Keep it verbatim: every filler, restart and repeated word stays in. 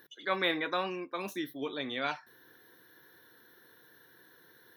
ก็เมนก็ต้องต้องซีฟู้ดอะไรอย่างงี้ป่ะ